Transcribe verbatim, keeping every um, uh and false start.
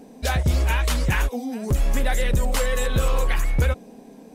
La I A I A U, mira que tú eres loca, pero